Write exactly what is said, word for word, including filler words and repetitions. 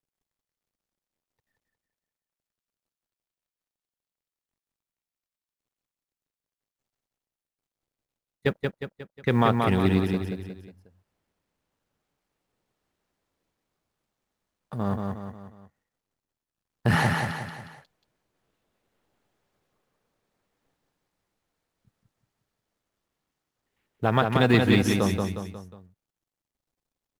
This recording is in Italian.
Yep, yep, yep, yep, yep. Che macchine utilizzi? Ah. La macchina dei Flintstone.